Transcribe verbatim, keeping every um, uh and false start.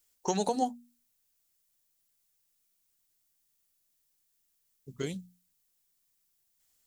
¿Cómo, cómo? Ok.